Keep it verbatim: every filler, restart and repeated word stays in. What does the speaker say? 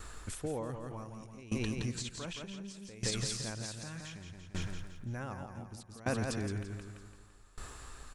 Before, while he ate, the expression on his face was satisfaction. Now it was gratitude.